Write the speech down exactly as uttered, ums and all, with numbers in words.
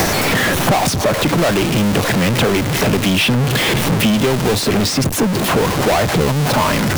Thus, particularly in documentary television, video was resisted for quite a long time.